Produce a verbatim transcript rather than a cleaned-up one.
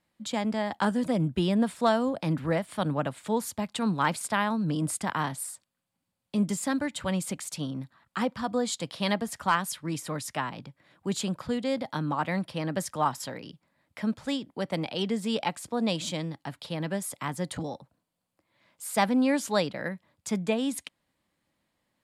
Genda, other than be in the flow and riff on what a full-spectrum lifestyle means to us. In December twenty sixteen, I published a cannabis class resource guide, which included a modern cannabis glossary, complete with an A to Z explanation of cannabis as a tool. Seven years later, today's